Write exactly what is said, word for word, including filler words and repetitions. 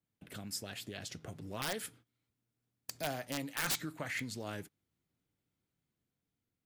com slash the Astropub live uh, and ask your questions live.